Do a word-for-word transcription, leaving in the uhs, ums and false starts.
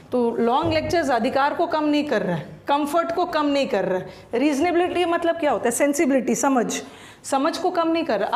तो long lectures अधिकार को कम नहीं कर रहा है, कंफर्ट को कम नहीं कर रहा है। रीजनेबिलिटी मतलब क्या होता है? सेंसिबिलिटी, समझ, समझ को कम नहीं कर रहा।